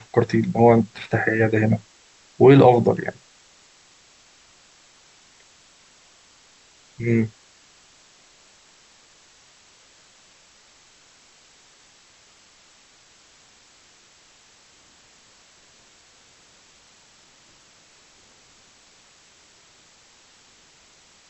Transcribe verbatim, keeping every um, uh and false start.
فكرتي إن هو أنت تفتح عيادة هنا؟ وإيه الأفضل يعني؟ مم.